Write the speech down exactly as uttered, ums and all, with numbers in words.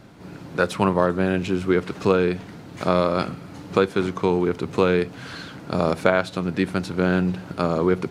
That's one of our advantages. We have to play, uh, play physical. We have to play uh, fast on the defensive end. Uh, we have to